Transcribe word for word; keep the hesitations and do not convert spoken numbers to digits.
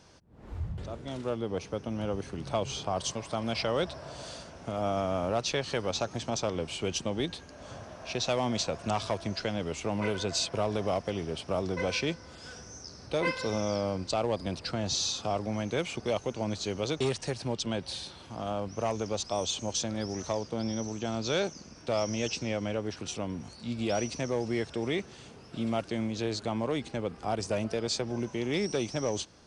წარგემ ბრალდებაში ბატონ მერაბიშვილი თავს არ ცნობს დამნაშავედ. რაც შეეხება საქმის მასალებს ვეცნობით, შესაბამისად ნახავთ იმ ჩვენებებს, რომლებზეც ბრალდება აპელირებს ბრალდებაში და წარვადგენთ ჩვენს არგუმენტებს უკვე ახლა ღონისძიებაზე. ერთ-ერთ მოწმედ ბრალდებას ყავს მოხსენიებული ქალბატონი ნინო ბურჯანაძე და მიაჩნია მერაბიშვილს, რომ იგი არ იქნება ობიექტური იმ მარტივი მიზეზის გამო, რომ იქნება არის დაინტერესებული პირი და იქნება